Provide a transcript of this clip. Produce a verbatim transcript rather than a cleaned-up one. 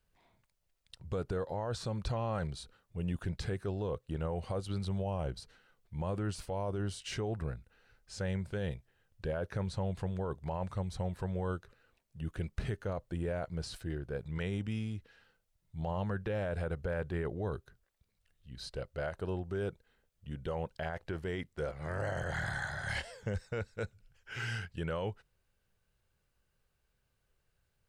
But there are some times when you can take a look, you know, husbands and wives, mothers, fathers, children, same thing. Dad comes home from work, mom comes home from work. You can pick up the atmosphere that maybe mom or dad had a bad day at work. You step back a little bit. You don't activate the, you know,